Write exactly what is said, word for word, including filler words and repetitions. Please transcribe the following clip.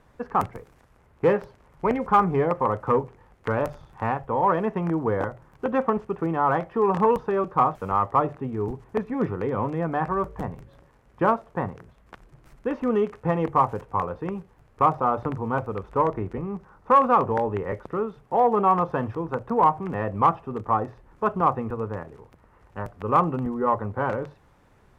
this country. Yes, when you come here for a coat, dress, hat, or anything you wear, the difference between our actual wholesale cost and our price to you is usually only a matter of pennies. Just pennies. This unique penny profit policy, plus our simple method of storekeeping, throws out all the extras, all the non-essentials that too often add much to the price, but nothing to the value. At the London, New York, and Paris,